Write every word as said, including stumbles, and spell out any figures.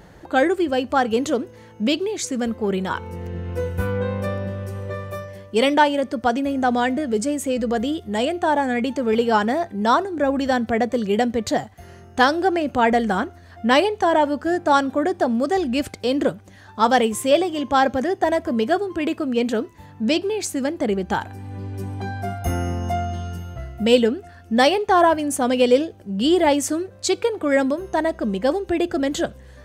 கழுவி வைப்பார் என்றும் விக்னேஷ் சிவன் கூறினார். இரண்டாயிரத்து பதினைந்தாம் ஆண்டு விஜய் சேதுபதி நயன்தாரா நடித்து வெளியான நானும் ரவுடிதான் படத்தில் இடம்பெற்ற தங்கமே பாடல்தான் நயன்தாராவுக்கு தான் கொடுத்த முதல் கிஃப்ட் என்றும் அவரை சேலையில் பார்ப்பது தனக்கு மிகவும் பிடிக்கும் என்றும் விக்னேஷ் சிவன் தெரிவித்தார். மேலும் நயன்தாராவின் சமையலில் கீ ரைஸும் சிக்கன் குழம்பும் தனக்கு மிகவும் பிடிக்கும் என்றும்